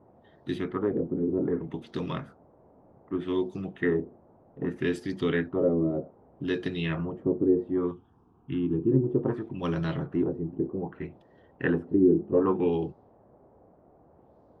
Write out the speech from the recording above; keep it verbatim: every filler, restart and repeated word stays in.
Yo siento que deberían ponerse a leer un poquito más. Incluso como que este escritor Héctor Abad le tenía mucho aprecio y le tiene mucho aprecio como a la narrativa, siempre como que él escribió el prólogo